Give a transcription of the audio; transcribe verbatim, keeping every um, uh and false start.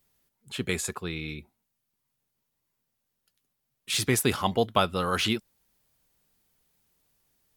she basically she's basically humbled by the or she